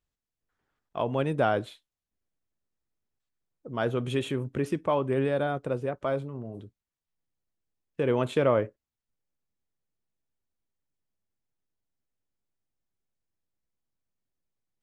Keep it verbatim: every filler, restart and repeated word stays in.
a humanidade. Mas o objetivo principal dele era trazer a paz no mundo. Seria um anti-herói.